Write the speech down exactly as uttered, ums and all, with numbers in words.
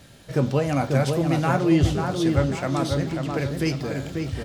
campanha lá atrás combinaram isso. Você vai me chamar sempre de prefeito.